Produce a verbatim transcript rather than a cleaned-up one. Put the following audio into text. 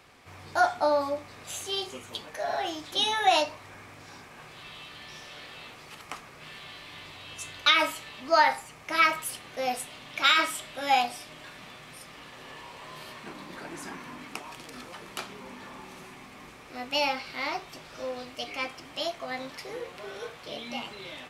Uh-oh, she's going to do it. As was Casper's, Casper's. I better have to go. They got the big one too. Look at that.